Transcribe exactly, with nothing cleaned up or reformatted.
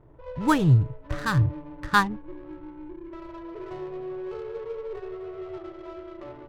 未探勘。